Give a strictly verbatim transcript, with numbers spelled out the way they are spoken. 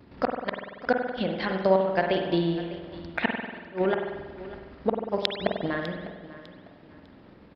ก็ก็เห็นทำตัวปกติดีใครรู้ล่ะว่าเขาคิดแบบนั้น